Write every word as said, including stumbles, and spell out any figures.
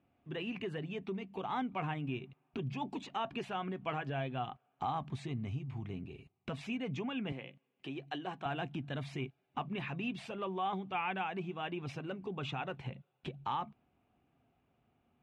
जिब्राइल के जरिए तुम्हें कुरान पढ़ाएंगे, तो जो कुछ आपके सामने पढ़ा जाएगा आप उसे नहीं भूलेंगे। तफसीर जुमल में है कि ये अल्लाह ताला की तरफ से अपने हबीब सल्लल्लाहु ताला अलैहि वसल्लम को बशारत है कि आप